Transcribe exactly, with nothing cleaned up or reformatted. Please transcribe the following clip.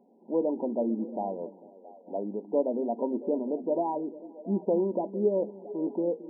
fueron contabilizados. La directora de la Comisión Electoral hizo hincapié en que